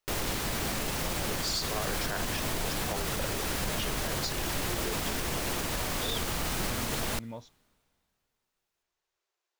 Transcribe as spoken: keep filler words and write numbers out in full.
Its star attraction is Pongo, a chimpanzee who lived in the animals.